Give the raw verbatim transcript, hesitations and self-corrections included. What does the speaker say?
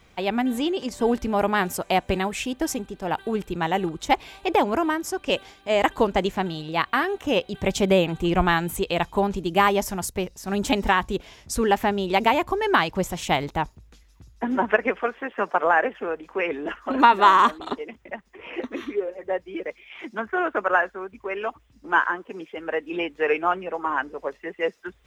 Gaia Manzini, il suo ultimo romanzo è appena uscito, si intitola Ultima la luce ed è un romanzo che eh, racconta di famiglia. Anche i precedenti i romanzi e racconti di Gaia sono, spe- sono incentrati sulla famiglia. Gaia, come mai questa scelta? Ma perché forse so parlare solo di quello. Ma va! mi, viene, mi viene da dire. Non solo so parlare solo di quello, ma anche mi sembra di leggere in ogni romanzo, qualsiasi esso